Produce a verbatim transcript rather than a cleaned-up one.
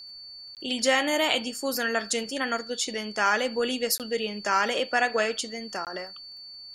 Il genere è diffuso nell'Argentina nord-occidentale, Bolivia sud-orientale e Paraguay occidentale.